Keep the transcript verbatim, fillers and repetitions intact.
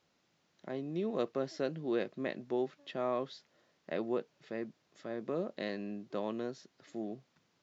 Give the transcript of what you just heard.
I knew a person who has met both Charles Edward Faber and Douglas Foo